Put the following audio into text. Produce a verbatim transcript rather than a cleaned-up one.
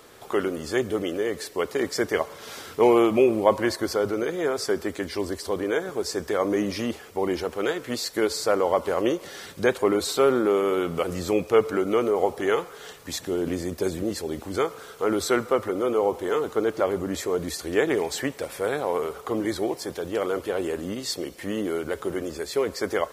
coloniser, dominer, exploiter, et cetera. Donc, bon, vous vous rappelez ce que ça a donné, hein, ça a été quelque chose d'extraordinaire. C'était un Meiji pour les Japonais, puisque ça leur a permis d'être le seul, euh, ben, disons, peuple non européen, puisque les États-Unis sont des cousins, hein, le seul peuple non européen à connaître la révolution industrielle et ensuite à faire euh, comme les autres, c'est-à-dire l'impérialisme et puis euh, la colonisation, et cetera.